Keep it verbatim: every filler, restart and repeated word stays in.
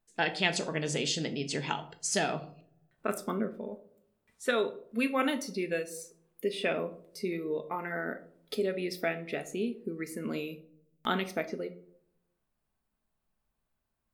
a cancer organization that needs your help. So that's wonderful. So we wanted to do this, this show to honor K W's friend Jesse, who recently unexpectedly